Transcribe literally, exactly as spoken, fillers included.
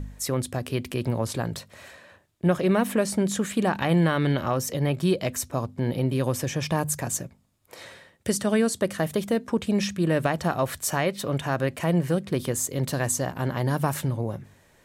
Sanktionspaket gegen Russland. Noch immer flössen zu viele Einnahmen aus Energieexporten in die russische Staatskasse. Pistorius bekräftigte, Putin spiele weiter auf Zeit und habe kein wirkliches Interesse an einer Waffenruhe.